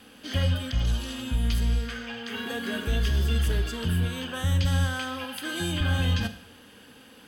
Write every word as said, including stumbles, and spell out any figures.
Take it easy. Let the music set you free right now, free right now.